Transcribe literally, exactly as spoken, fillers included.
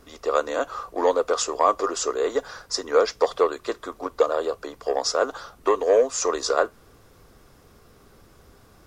méditerranéen où l'on apercevra un peu le soleil. Ces nuages, porteurs de quelques gouttes dans l'arrière-pays provençal, donneront sur les Alpes